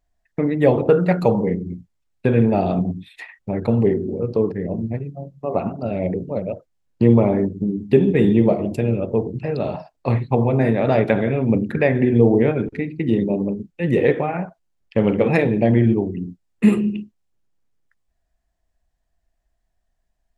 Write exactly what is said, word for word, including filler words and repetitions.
Cái do cái tính chất công việc, cho nên là, là công việc của tôi thì ông thấy nó, nó rảnh là đúng rồi đó. Nhưng mà chính vì như vậy cho nên là tôi cũng thấy là ôi không có nên ở đây, tại vì mình cứ đang đi lùi á, cái cái gì mà mình nó dễ quá thì mình cảm thấy mình đang đi lùi.